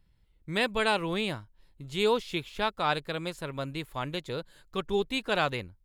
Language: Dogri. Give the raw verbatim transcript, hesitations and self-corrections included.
में बड़ा रोहें आं जे ओह् शिक्षा कार्यक्रमें सरबंधी फंड च कटौती करा दे न।